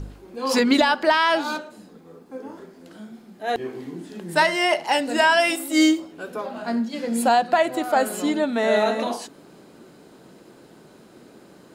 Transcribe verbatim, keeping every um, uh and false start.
J'ai mis la plage. Ça y est, Andy a réussi. Attends. Ça n'a pas été facile, mais... Euh,